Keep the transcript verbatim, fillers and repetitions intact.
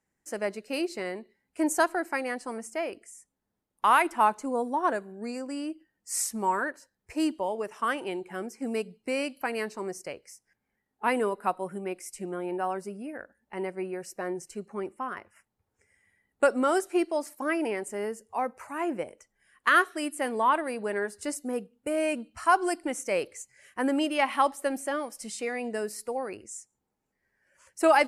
of education can suffer financial mistakes. I talk to a lot of really smart people with high incomes who make big financial mistakes. I know a couple who makes two million dollars a year and every year spends two point five. But most people's finances are private. Athletes and lottery winners just make big public mistakes, and the media helps themselves to sharing those stories. So I've